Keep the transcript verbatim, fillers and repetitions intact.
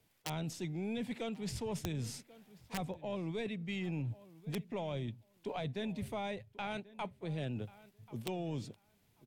and significant resources have already been deployed to identify and apprehend those